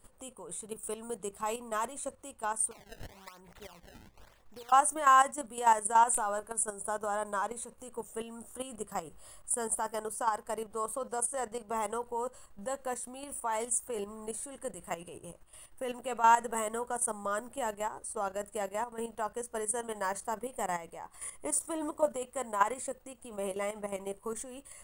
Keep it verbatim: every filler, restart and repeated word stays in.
शक्ति को श्री फिल्म दिखाई, नारी शक्ति का सम्मान किया गया। देवास में आज बी आजाद सावरकर संस्था द्वारा नारी शक्ति को फिल्म फ्री दिखाई। संस्था के अनुसार करीब दो सौ दस से अधिक बहनों को द कश्मीर फाइल्स फिल्म निःशुल्क दिखाई गई है। फिल्म के बाद बहनों का सम्मान किया गया, स्वागत किया गया, वहीं टॉकीज परिसर में नाश्ता भी कराया गया। इस फिल्म को देखकर नारी शक्ति की महिलाएं बहनें खुश हुई।